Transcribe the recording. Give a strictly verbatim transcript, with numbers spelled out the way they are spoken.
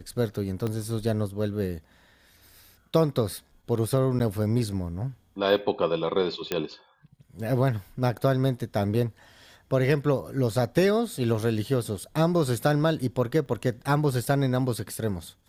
experto, y entonces eso ya nos vuelve tontos, por usar un eufemismo, ¿no? La época de las redes sociales. Eh, bueno, actualmente también. Por ejemplo, los ateos y los religiosos, ambos están mal. ¿Y por qué? Porque ambos están en ambos extremos.